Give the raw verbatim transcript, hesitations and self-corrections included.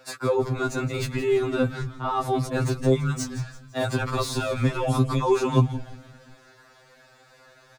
Kopen met een inspirerende avond entertainment. En toen heb ik als uh, middel gekozen om